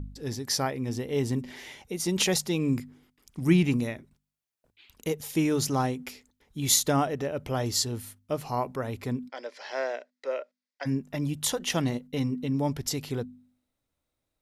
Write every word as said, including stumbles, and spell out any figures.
as exciting as it is. And it's interesting reading it. It feels like you started at a place of, of heartbreak and, and of hurt, but and, and you touch on it in, in one particular